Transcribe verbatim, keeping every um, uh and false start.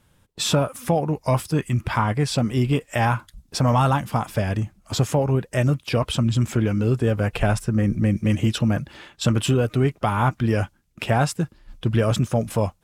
så får du ofte en pakke, som ikke er, som er meget langt fra færdig. Og så får du et andet job, som ligesom følger med det at være kæreste med en, med en, med en heteromand, som betyder, at du ikke bare bliver kæreste, du bliver også en form for